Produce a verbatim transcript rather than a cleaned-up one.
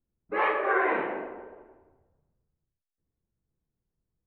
Victory!